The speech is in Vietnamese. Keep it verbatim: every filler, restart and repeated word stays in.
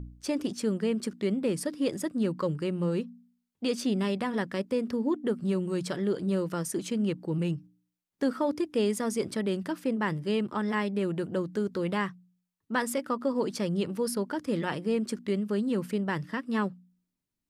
trên thị trường game trực tuyến để xuất hiện rất nhiều cổng game mới. Địa chỉ này đang là cái tên thu hút được nhiều người chọn lựa nhờ vào sự chuyên nghiệp của mình. Từ khâu thiết kế giao diện cho đến các phiên bản game online đều được đầu tư tối đa. Bạn sẽ có cơ hội trải nghiệm vô số các thể loại game trực tuyến với nhiều phiên bản khác nhau.